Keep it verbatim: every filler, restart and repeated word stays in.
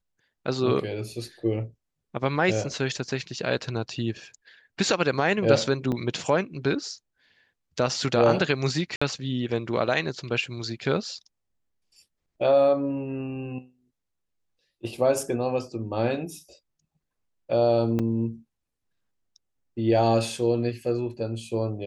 Also, Okay, das ist cool. aber meistens Ja, höre ich tatsächlich alternativ. Bist du aber der Meinung, dass ja, wenn du mit Freunden bist, dass du da ja. andere Musik hörst, wie wenn du alleine zum Beispiel Musik hörst? Ähm, Ich weiß genau, was du meinst. Ähm, ja, schon. Ich versuche dann schon,